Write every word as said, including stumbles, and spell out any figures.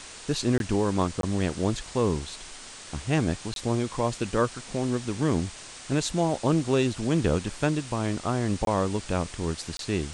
This inner door Montgomery at once closed. A hammock was slung across the darker corner of the room, and a small unglazed window defended by an iron bar looked out towards the sea.